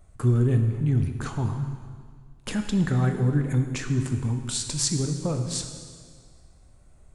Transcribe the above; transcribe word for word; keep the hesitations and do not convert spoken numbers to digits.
Good and nearly calm, Captain Guy ordered out two of the boats to see what it was.